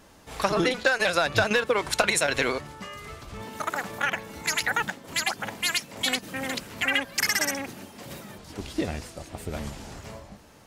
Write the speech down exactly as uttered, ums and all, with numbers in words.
カサティンチャンネルさんチャンネル登録ふたりされてる。来てないですかさすがに。